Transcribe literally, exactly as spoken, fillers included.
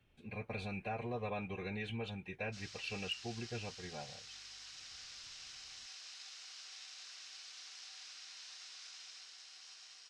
representar-la davant d'organismes, entitats i persones públiques o privades.